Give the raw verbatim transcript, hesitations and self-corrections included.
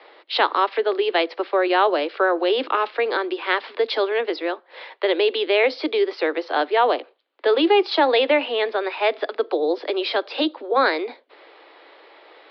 shall offer the Levites before Yahweh for a wave offering on behalf of the children of Israel, that it may be theirs to do the service of Yahweh. The Levites shall lay their hands on the heads of the bulls, and you shall take one